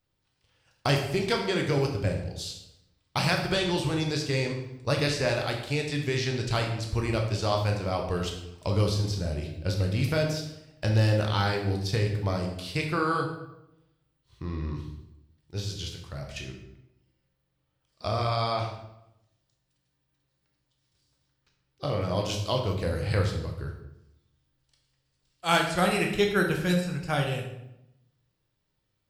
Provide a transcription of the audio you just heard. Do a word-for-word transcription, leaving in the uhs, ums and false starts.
I think I'm going to go with the Bengals. I have the Bengals winning this game. Like I said, I can't envision the Titans putting up this offensive outburst. I'll go Cincinnati as my defense, and then I will take my kicker. Hmm. This is just a crapshoot. Uh, I don't know. I'll just I'll go carry Harrison Butker. All right, so I need a kicker, a defense, and a tight end.